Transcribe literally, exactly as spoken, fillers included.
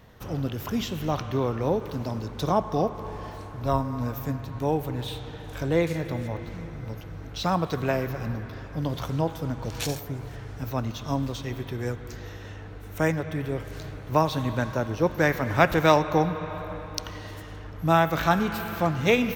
onder de Friese vlag doorloopt en dan de trap op, dan uh, vindt boven is gelegenheid om wat, wat samen te blijven en om, onder het genot van een kop koffie en van iets anders eventueel. Fijn dat u er was en u bent daar dus ook bij, van harte welkom. Maar we gaan niet van heen